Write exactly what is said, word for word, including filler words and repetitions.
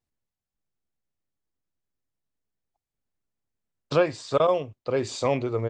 Traição, traição dele também.